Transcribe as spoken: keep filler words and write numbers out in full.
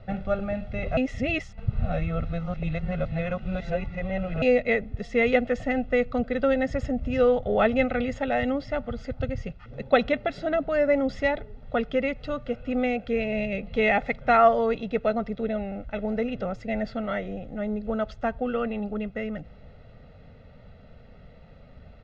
eventualmente a diversos líderes de los negros de género. Eh, eh, si hay antecedentes concretos en ese sentido o alguien realiza la denuncia, por cierto que sí. Cualquier persona puede denunciar cualquier hecho que estime que, que ha afectado y que pueda constituir un, algún delito, así que en eso no hay, no hay ningún obstáculo ni ningún impedimento.